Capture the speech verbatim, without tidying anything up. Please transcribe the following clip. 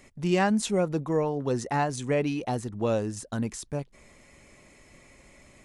The answer of the girl was as ready as it was unexpected.